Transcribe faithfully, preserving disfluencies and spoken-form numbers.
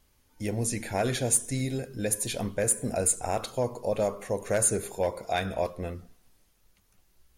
Ihr musikalischer Stil lässt sich am besten als Art Rock oder Progressive Rock einordnen.